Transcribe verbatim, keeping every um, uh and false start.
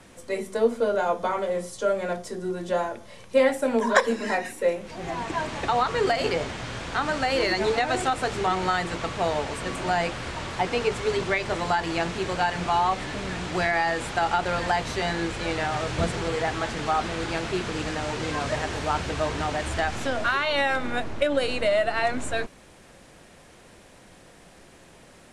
They still feel that Obama is strong enough to do the job. Here are some of what people had to say. Oh, I'm elated. I'm elated, and you never saw such long lines at the polls. It's like, I think it's really great because a lot of young people got involved, whereas the other elections, you know, it wasn't really that much involvement with young people, even though, you know, they had to lock the vote and all that stuff. So I am elated. I'm so